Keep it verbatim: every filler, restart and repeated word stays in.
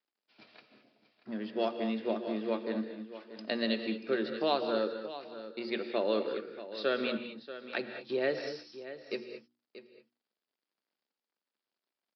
You know, he's walking, he's walking, he's walking, and then if you put his claws up, he's gonna fall over. So I mean, I guess if if